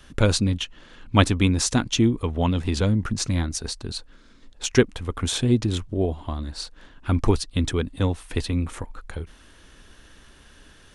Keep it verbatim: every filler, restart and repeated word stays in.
personage might have been the statue of one of his own princely ancestors, stripped of a crusader's war harness and put into an ill-fitting frock coat.